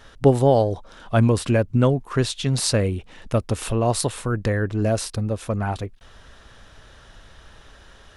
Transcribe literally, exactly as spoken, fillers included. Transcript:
Above all, I must let no Christian say that the philosopher dared less than the fanatic.